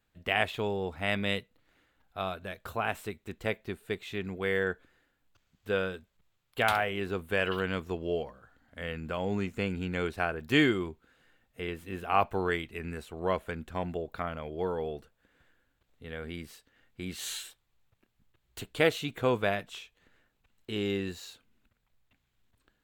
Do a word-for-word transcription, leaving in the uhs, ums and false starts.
Dashiell Hammett, uh, that classic detective fiction where the guy is a veteran of the war, and the only thing he knows how to do is is operate in this rough and tumble kind of world. You know, he's he's Takeshi Kovacs is